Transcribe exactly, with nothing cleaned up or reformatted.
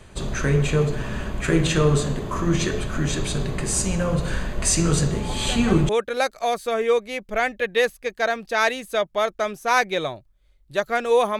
Trade shows, trade shows into cruise ships, cruise ships into casinos, casinos into huge. होटलक असहयोगी front desk कर्मचारी सब पर तमसा गेलहुं जखन ओ